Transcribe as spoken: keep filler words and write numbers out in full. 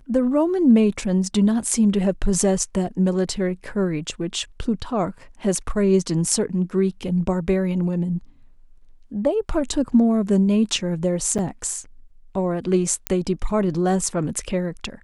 The Roman matrons do not seem to have possessed that military courage which Plutarch has praised in certain Greek and barbarian women. They partook more of the nature of their sex, or at least they departed less from its character.